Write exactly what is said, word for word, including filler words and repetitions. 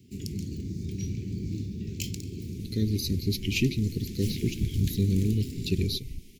Отказывается от исключительно краткосрочных национальных интересов.